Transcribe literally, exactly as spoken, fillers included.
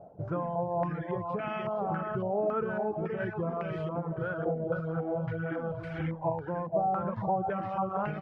دار یکم دورت بگردم آقا من خودم